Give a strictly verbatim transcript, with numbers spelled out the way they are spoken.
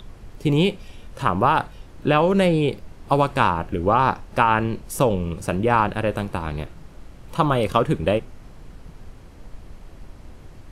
ทีนี้ถามว่าแล้วในอวกาศหรือว่าการส่งสัญญาณอะไรต่างๆเนี่ยทำไมเขาถึงได้